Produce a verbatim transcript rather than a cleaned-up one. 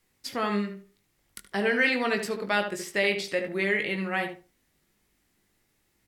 from, I don't really want to talk about the stage that we're in right